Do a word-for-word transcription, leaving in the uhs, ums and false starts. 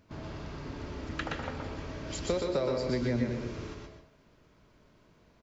Что стало с легендой?